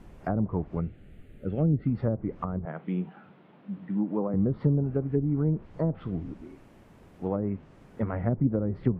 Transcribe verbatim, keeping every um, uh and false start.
Adam Copeland. As long as he's happy, I'm happy. Do, will I miss him in the W W E ring? Absolutely. Will I? Am I happy that I still